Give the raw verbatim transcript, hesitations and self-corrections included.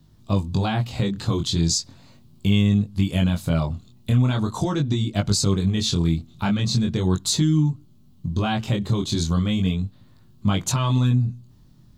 of black head coaches in the N F L. And when I recorded the episode initially, I mentioned that there were two black head coaches remaining, Mike Tomlin